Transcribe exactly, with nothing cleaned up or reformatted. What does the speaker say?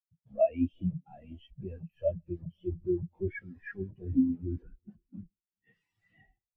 weichen Eisbergschatten, Zippel, Kuschel, Schulterhügel.